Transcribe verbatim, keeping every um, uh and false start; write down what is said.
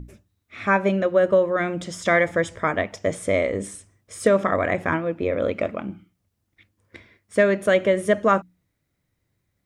having the wiggle room to start a first product, this is so far what I found would be a really good one. So it's like a Ziploc